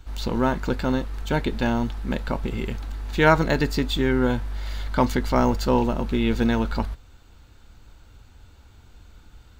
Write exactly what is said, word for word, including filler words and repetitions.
So right click on it, drag it down, make copy here. If you haven't edited your uh, config file at all, that'll be a vanilla copy.